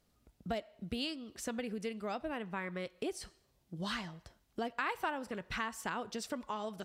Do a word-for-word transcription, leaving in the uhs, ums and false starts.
But being somebody who didn't grow up in that environment, it's wild. Like, I thought I was going to pass out just from all of the